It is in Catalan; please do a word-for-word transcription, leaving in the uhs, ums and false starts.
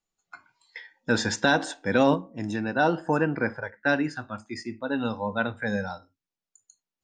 Els estats, però, en general foren refractaris a participar en el govern federal.